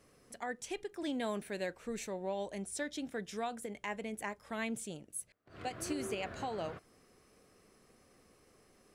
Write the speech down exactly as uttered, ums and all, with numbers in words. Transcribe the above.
are typically known for their crucial role in searching for drugs and evidence at crime scenes. But Tuesday, Apollo